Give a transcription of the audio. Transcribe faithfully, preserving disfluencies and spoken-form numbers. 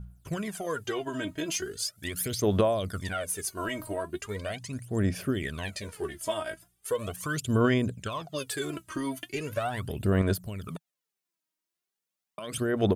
twenty-four Doberman Pinschers, the official dog of the United States Marine Corps between nineteen forty-three and nineteen forty-five, from the first Marine dog platoon, proved invaluable during this point of the battle. Dogs were able to